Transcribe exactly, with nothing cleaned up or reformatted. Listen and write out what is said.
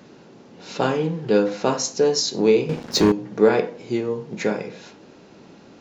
Find The fastest Way to Bright Hill Drive